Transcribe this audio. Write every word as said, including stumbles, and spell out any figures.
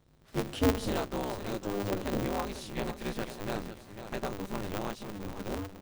혹시라도 내가 좀 설명 이용하기 시간이 들으셨으면 해당 도서를 이용하시는 분들은